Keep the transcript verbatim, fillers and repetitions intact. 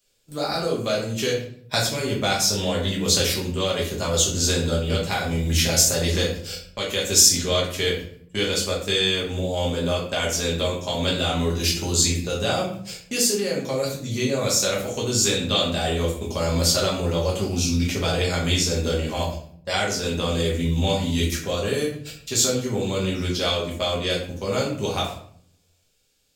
و علاوه بر اینکه حتما یه بحث مالی واسهشون داره که توسط زندانی‌ها تأمین میشه از طریق پاکت سیگار که توی قسمت معاملات در زندان کامل در موردش توضیح دادم. یه سری امکانات دیگه هم از طرف خود زندان دریافت میکنم، مثلا ملاقات حضوری که برای همه زندانی‌ها در زندان اوین ماهی یک باره، کسانی که به عنوان نیروی جهادی فعالیت میکنن دو هفته